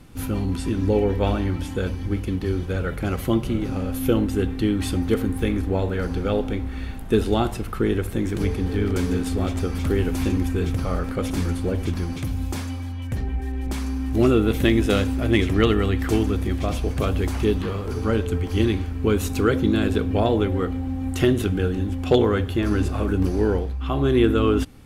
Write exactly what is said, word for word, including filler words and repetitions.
Films in lower volumes that we can do that are kind of funky, uh, films that do some different things while they are developing. There's lots of creative things that we can do, and there's lots of creative things that our customers like to do. One of the things that I think is really, really cool that the Impossible Project did uh, right at the beginning was to recognize that while there were tens of millions Polaroid cameras out in the world, how many of those